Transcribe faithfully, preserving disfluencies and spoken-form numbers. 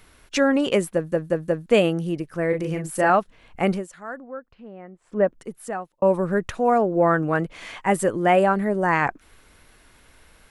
Journey is the, the, the, the thing, he declared to himself, and his hard-worked hand slipped itself over her toil-worn one as it lay on her lap.